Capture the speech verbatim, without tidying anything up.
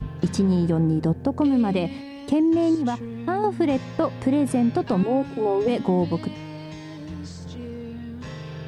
いちにーよんにドットコム まで、件名にはパンフレットプレゼントと文句の上ご応募ください。